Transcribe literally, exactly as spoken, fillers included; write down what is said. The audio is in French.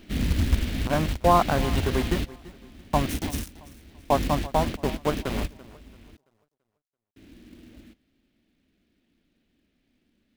vingt-trois avenue de Brigitte, trente-six, trois cent trente pour Poissonneau.